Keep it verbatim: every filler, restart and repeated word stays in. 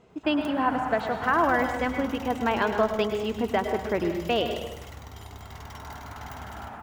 You think you have a special power simply because my uncle thinks you possess a pretty face.